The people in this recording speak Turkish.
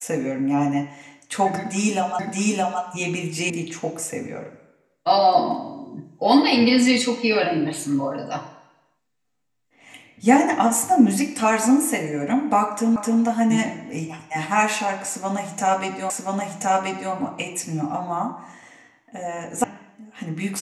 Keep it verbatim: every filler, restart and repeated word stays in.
Seviyorum yani. Hı Çok hı. değil ama değil ama diyebileceği çok seviyorum. Aa, onunla İngilizceyi çok iyi öğrenirsin bu arada. Yani aslında müzik tarzını seviyorum. Baktığımda Hı hani hı. e, yani her şarkısı bana hitap ediyor, bana hitap ediyor mu etmiyor ama e, zaten hani büyük